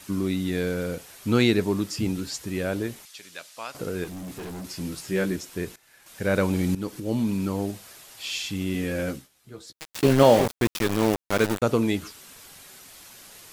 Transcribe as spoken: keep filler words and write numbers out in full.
lui uh, noi revoluții industriale. Cea de-a patra revoluție industrială este crearea unui nou, om nou și uh, e o specie nouă, o specie nouă, ca rezultatul unei